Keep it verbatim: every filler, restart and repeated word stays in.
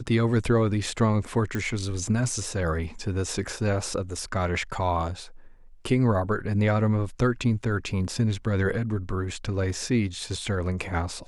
The overthrow of these strong fortresses was necessary to the success of the Scottish cause. King Robert, in the autumn of thirteen thirteen, sent his brother Edward Bruce to lay siege to Stirling Castle.